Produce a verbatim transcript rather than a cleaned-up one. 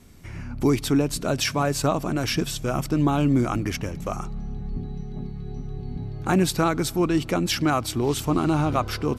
wo ich zuletzt als Schweißer auf einer Schiffswerft in Malmö angestellt war. Eines Tages wurde ich ganz schmerzlos von einer herabstürzenden